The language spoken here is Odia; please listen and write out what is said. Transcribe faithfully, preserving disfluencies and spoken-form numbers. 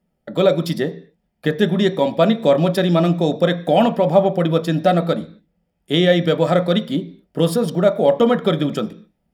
ରାଗ ଲାଗୁଛି ଯେ କେତେଗୁଡ଼ିଏ କମ୍ପାନୀ କର୍ମଚାରୀମାନଙ୍କ ଉପରେ କ'ଣ ପ୍ରଭାବ ପଡ଼ିବ ଚିନ୍ତା ନକରି ଏ ଆଇ ବ୍ୟବହାର କରିକି ପ୍ରୋସେସ୍‌ଗୁଡ଼ାକୁ ଅଟୋମେଟ୍ କରିଦେଉଚନ୍ତି ।